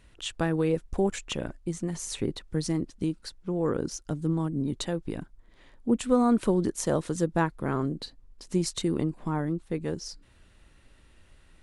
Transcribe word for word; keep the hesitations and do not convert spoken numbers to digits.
which by way of portraiture is necessary to present the explorers of the modern utopia, which will unfold itself as a background to these two inquiring figures.